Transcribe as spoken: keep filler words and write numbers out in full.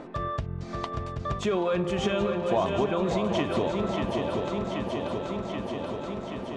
救恩之声广播中心制作。